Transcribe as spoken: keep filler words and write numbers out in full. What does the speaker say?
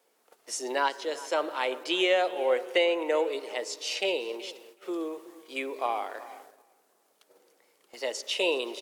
This is not just some idea or thing. No, it has changed who you are. It has changed